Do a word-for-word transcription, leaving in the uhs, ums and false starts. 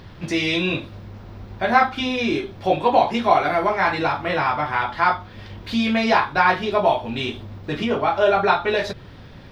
จริงแล้วถ้าพี่ผมก็บอกพี่ก่อนแล้วไงว่างานนี้รับไม่รับอะครับถ้าพี่ไม่อยากได้พี่ก็บอกผมดิแต่พี่บอกว่าเออรับรับไปเลย